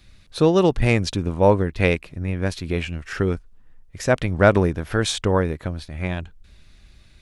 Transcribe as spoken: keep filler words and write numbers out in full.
So little pains do the vulgar take in the investigation of truth, accepting readily the first story that comes to hand.